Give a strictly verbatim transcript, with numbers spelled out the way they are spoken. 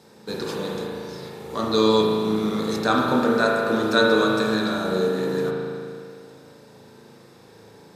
Cuando mmm, estábamos comentando antes de la, de, de la